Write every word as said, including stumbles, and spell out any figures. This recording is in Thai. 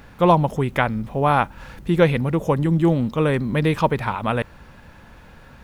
ก็ลองมาคุยกันเพราะว่าพี่ก็เห็นว่าทุกคนยุ่งๆก็เลยไม่ได้เข้าไปถามอะไร